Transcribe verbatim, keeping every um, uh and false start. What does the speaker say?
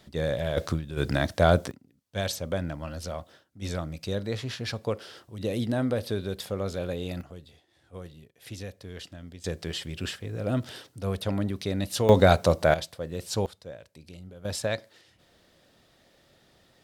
ugye elküldődnek. Tehát persze benne van ez a bizalmi kérdés is, és akkor ugye így nem vetődött fel az elején, hogy hogy fizetős, nem fizetős vírusvédelem, de hogyha mondjuk én egy szolgáltatást vagy egy szoftvert igénybe veszek,